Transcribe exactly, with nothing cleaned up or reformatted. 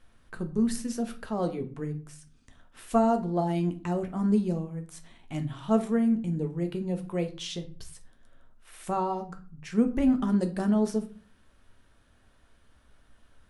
Cabooses of collier brigs, fog lying out on the yards and hovering in the rigging of great ships, fog drooping on the gunwales of